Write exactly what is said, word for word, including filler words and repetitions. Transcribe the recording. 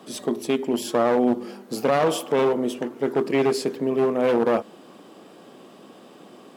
ciklusa u zdravstvu. Evo, mi smo preko trideset milijuna eura